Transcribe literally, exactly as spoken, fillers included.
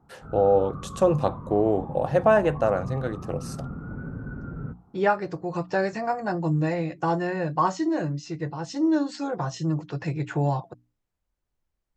어, 추천받고 어, 해봐야겠다라는 생각이 들었어. 이야기 듣고 갑자기 생각난 건데 나는 맛있는 음식에 맛있는 술 마시는 것도 되게 좋아하거든.